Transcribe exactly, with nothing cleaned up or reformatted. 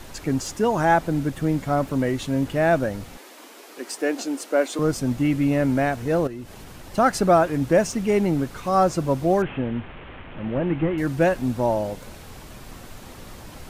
can still happen between conformation and calving. Extension specialist and D V M Matt Hilly talks about investigating the cause of abortion and when to get your vet involved.